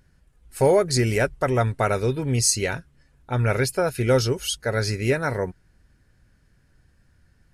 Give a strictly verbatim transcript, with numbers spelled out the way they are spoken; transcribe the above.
Fou exiliat per l'emperador Domicià amb la resta de filòsofs que residien a Roma.